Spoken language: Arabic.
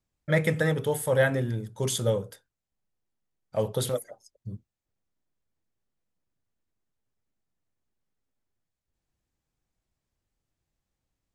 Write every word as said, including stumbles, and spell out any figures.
اماكن تانية بتوفر يعني الكورس دوت او القسم ده.